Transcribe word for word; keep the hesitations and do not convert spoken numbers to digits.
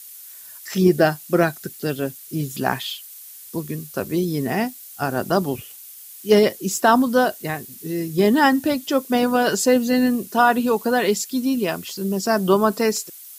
kıyıda bıraktıkları izler. Bugün tabii yine arada bul. İstanbul'da yani yenen pek çok meyve sebzenin tarihi o kadar eski değil ya. İşte mesela domates